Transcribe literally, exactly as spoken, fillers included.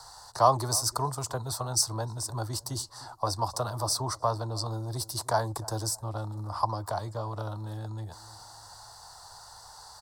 Klar, ein gewisses Grundverständnis von Instrumenten ist immer wichtig, aber es macht dann einfach so Spaß, wenn du so einen richtig geilen Gitarristen oder einen Hammergeiger oder eine, eine